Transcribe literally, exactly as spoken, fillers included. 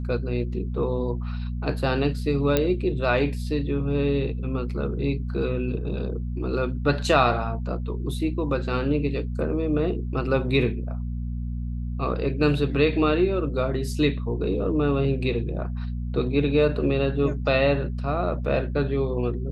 कर रही थी। तो अचानक से हुआ ये कि राइट से जो है मतलब एक अ, मतलब बच्चा आ रहा था, तो उसी को बचाने के चक्कर में मैं मतलब गिर गया, और एकदम से ब्रेक मारी और गाड़ी स्लिप हो गई और मैं वहीं गिर गया। तो गिर गया तो मेरा जो पैर था, पैर का जो मतलब